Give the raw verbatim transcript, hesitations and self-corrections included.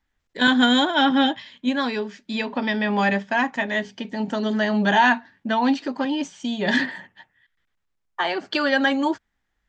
Aham, aham. E não, eu e eu com a minha memória fraca, né, fiquei tentando lembrar da onde que eu conhecia. Aí eu fiquei olhando, aí no